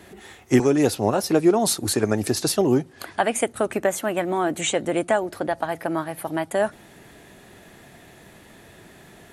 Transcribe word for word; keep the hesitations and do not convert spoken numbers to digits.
Et le relais à ce moment-là, c'est la violence ou c'est la manifestation de rue. Avec cette préoccupation également du chef de l'État, outre d'apparaître comme un réformateur,